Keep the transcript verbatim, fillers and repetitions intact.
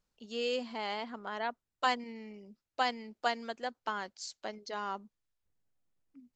ये है हमारा पन। पन पन मतलब पांच, पंजाब।